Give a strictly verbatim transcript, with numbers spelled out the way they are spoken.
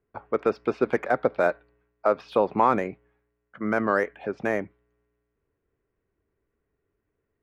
with the specific epithet of Stilsmani commemorate his name.